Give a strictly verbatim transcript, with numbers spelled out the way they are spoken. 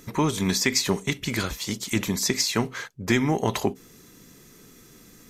Il compose d'une section épigraphique et d'une section démo-anthropologique.